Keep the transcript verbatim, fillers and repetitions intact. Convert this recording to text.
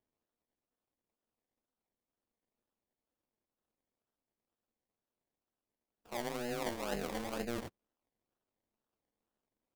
Tamam, eyvallah eyvallah.